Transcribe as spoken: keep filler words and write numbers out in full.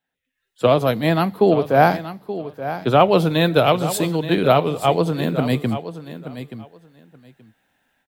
So I was like, man, I'm cool so with that. Like, man, I'm cool with that. Because I wasn't into, I was a single dude. I was, I wasn't into making, I wasn't into making